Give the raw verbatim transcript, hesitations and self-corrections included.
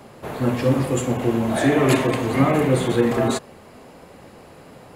Znači ono što smo komunicirali, što smo znali da su zainteresirani.